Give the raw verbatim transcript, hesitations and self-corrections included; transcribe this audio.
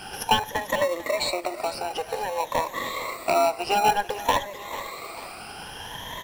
confidence అనేది increase చేయడం కోసం అని చెప్పి మేము ఒక విజయవాడ టు